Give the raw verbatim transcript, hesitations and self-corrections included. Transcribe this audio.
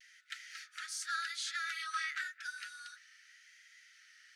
The sun is shining where I go.